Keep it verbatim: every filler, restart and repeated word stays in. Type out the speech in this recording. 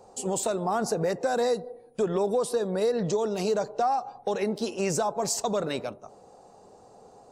मुसलमान से बेहतर है जो लोगों से मेल जोल नहीं रखता और इनकी ईजा पर सब्र नहीं करता।